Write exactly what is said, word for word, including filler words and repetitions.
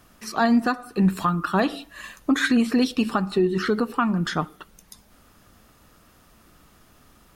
Einsatz in Frankreich und schließlich die französische Gefangenschaft.